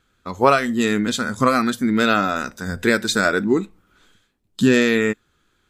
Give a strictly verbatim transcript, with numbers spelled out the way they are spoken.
χώραγαν μέσα, μέσα στην ημέρα τρία τέσσερα Red Bull και